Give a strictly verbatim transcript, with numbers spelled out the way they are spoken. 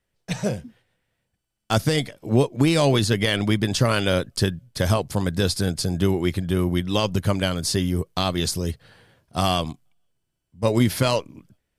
I think what we always, again, we've been trying to, to, to help from a distance and do what we can do. We'd love to come down and see you, obviously. Um, but we felt